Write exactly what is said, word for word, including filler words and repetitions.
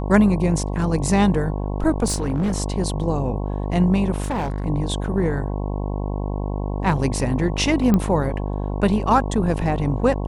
running against Alexander, purposely missed his blow and made a fault in his career. Alexander chid him for it, but he ought to have had him whipped